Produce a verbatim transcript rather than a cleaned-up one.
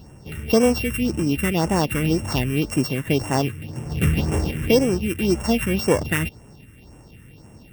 泽连斯基与加拿大总理卡尼举行会谈。北领域一看守所发